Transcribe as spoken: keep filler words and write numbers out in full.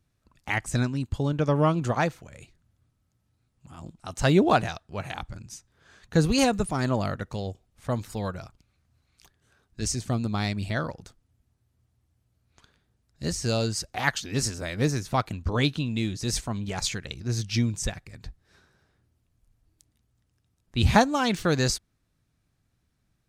accidentally pull into the wrong driveway. Well, I'll tell you what what happens, because we have the final article from Florida. This is from the Miami Herald. This is actually this is this is fucking breaking news. This is from yesterday. This is June second. The headline for this